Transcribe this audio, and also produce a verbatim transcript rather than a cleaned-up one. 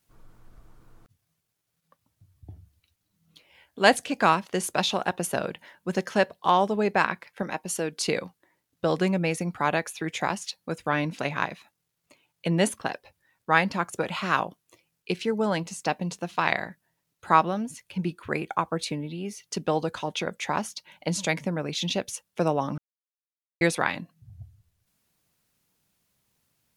Let's kick off this special episode with a clip all the way back from episode two, Building Amazing Products Through Trust with Ryan Flahive. In this clip, Ryan talks about how, if you're willing to step into the fire, problems can be great opportunities to build a culture of trust and strengthen relationships for the long haul. Here's Ryan.